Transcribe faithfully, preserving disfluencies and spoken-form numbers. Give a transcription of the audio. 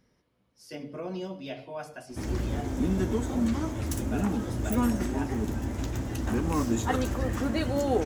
Sempronio viajó hasta Sicilia. 아니 그, 그리고